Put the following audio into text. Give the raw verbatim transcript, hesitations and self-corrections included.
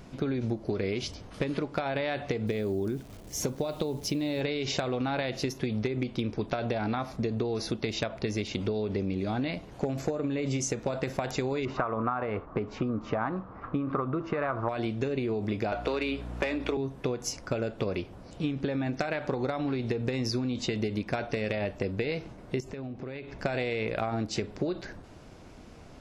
București, pentru ca R A T B-ul să poată obține reeșalonarea acestui debit imputat de ANAF de două sute șaptezeci și două de milioane. Conform legii se poate face o eșalonare pe cinci ani, introducerea validării obligatorii pentru toți călătorii. Implementarea programului de benzi unice dedicate R A T B este un proiect care a început.